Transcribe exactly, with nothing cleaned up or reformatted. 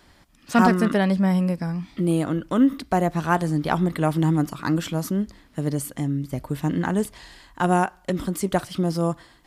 Sonntag haben, sind wir dann nicht mehr hingegangen. Nee, und, und bei der Parade sind die auch mitgelaufen, da haben wir uns auch angeschlossen, weil wir das ähm, sehr cool fanden alles. Aber im Prinzip dachte ich mir so,